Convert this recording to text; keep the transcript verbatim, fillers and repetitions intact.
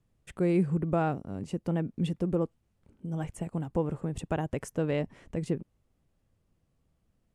jejich hudba, že to, ne, že to bylo no lehce jako na povrchu, mi připadá textově, takže